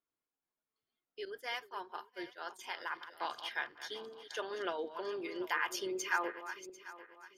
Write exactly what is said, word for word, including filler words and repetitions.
表姐放學去左赤鱲角翔天中路公園打韆鞦